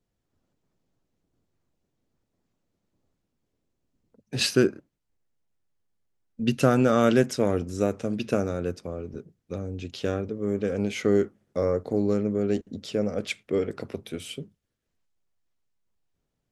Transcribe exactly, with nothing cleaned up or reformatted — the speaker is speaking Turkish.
İşte bir tane alet vardı zaten, bir tane alet vardı daha önceki yerde, böyle hani şöyle aa, kollarını böyle iki yana açıp böyle kapatıyorsun.